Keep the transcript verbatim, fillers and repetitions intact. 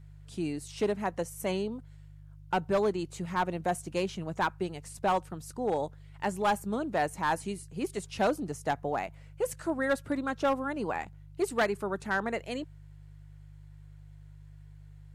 accused should have had the same ability to have an investigation without being expelled from school as Les Moonves has. He's he's just chosen to step away. His career is pretty much over anyway. He's ready for retirement at any